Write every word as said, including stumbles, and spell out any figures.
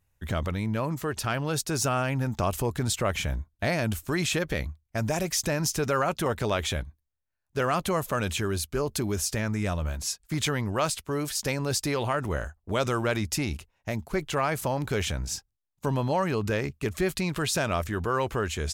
company known for timeless design and thoughtful construction, and free shipping, and that extends to their outdoor collection. Their outdoor furniture is built to withstand the elements, featuring rust-proof stainless steel hardware, weather-ready teak, and quick-dry foam cushions. For Memorial Day, get fifteen percent off your Burrow purchase